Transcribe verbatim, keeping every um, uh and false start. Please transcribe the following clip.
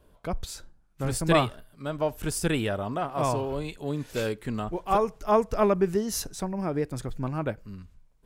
kaps. Frustre- bara... Men vad frustrerande alltså, ja. och, och inte kunna... Och allt, allt, alla bevis som de här vetenskapsmännen hade, mm.